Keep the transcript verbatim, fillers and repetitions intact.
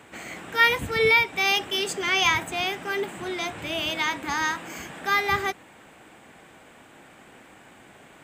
कोण फुलते कृष्ण याचे कोण फुलते राधा कलह